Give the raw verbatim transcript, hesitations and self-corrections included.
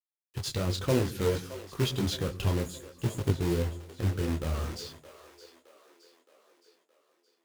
It stars Colin Firth, Kristen Scott Thomas, Jessica Biel and Ben Barnes.